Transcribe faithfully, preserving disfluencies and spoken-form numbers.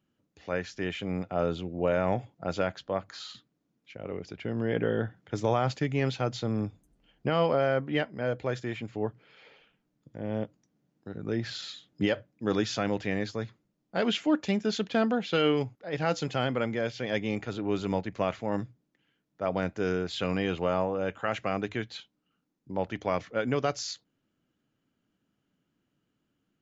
PlayStation as well as Xbox. Shadow of the Tomb Raider, because the last two games had some. No, uh, yeah, uh, PlayStation four uh, release. Yep, release simultaneously. It was fourteenth of September, so it had some time. But I'm guessing again because it was a multi-platform, that went to Sony as well. Uh, Crash Bandicoot, multi-platform. Uh, no, that's